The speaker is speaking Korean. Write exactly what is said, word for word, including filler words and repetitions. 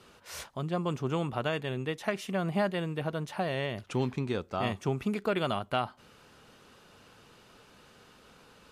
언제 한번 조정은 받아야 되는데 차익 실현해야 되는데 하던 차에 좋은 핑계였다. 네, 좋은 핑계거리가 나왔다.